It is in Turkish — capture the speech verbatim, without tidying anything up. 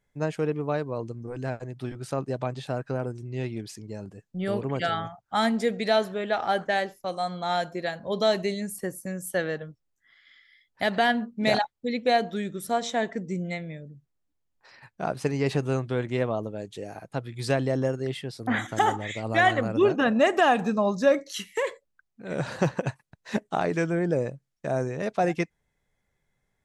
Ben şöyle bir vibe aldım. Böyle hani duygusal yabancı şarkılar da dinliyor gibisin geldi. Doğru mu Yok acaba? ya. Anca biraz böyle Adele falan nadiren. O da Adele'in sesini severim. Ya ben Ya melankolik veya duygusal şarkı dinlemiyorum. abi senin yaşadığın bölgeye bağlı bence ya. Tabii güzel yerlerde yaşıyorsun, Antalyalarda, Yani Alanya'larda. burada ne derdin olacak ki? Aynen öyle. Yani hep hareket